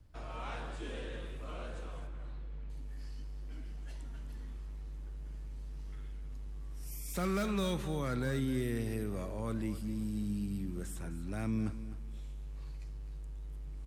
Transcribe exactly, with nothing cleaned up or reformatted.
صلى الله عليه وآله وسلم.